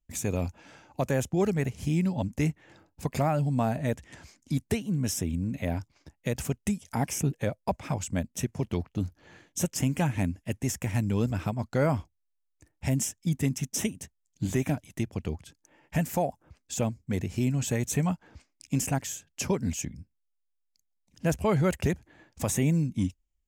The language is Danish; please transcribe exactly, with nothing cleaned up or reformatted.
et cetera. Og da jeg spurgte Mette Heeno om det, forklarede hun mig, at ideen med scenen er, at fordi Axel er ophavsmand til produktet, så tænker han, at det skal have noget med ham at gøre. Hans identitet ligger i det produkt. Han får, som Mette Heeno sagde til mig, en slags tunnelsyn. Lad os prøve at høre et klip fra scenen i